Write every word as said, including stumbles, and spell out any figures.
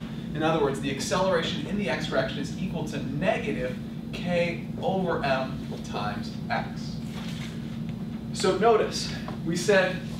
In other words, the acceleration in the x direction is equal to negative k over m times x. So notice, we said